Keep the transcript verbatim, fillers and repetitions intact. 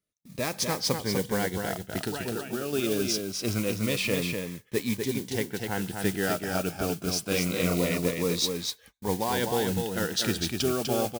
That's, That's not something, something to brag, to brag about, about, because right, what right. it really is is, is an admission, admission that you that didn't, you didn't take the time to figure out how to build this thing in a way that was reliable, and, or excuse me, durable,